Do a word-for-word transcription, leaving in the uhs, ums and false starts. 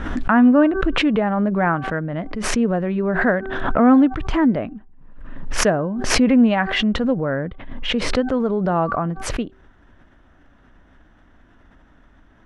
I'm going to put you down on the ground for a minute to see whether you were hurt or only pretending." So, suiting the action to the word, she stood the little dog on its feet.